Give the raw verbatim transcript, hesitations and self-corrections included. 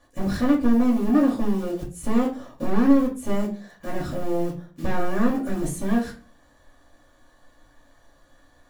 הם חלק ממני, אם אנחנו נרצה או לא נרצה, אנחנו בעולם המסריח